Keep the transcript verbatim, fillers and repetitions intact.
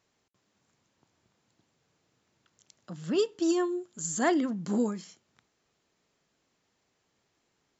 выпьем за любовь